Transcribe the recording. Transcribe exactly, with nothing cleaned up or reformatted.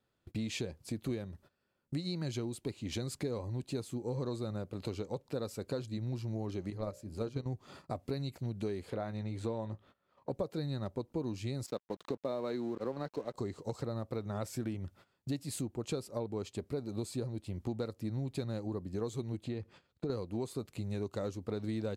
Píše, citujem, vidíme, že úspechy ženského hnutia sú ohrozené, pretože odteraz sa každý muž môže vyhlásiť za ženu a preniknúť do jej chránených zón. Opatrenia na podporu žien sa podkopávajú, rovnako ako ich ochrana pred násilím. Deti sú počas alebo ešte pred dosiahnutím puberty nútené urobiť rozhodnutie, ktorého dôsledky nedokážu predvídať.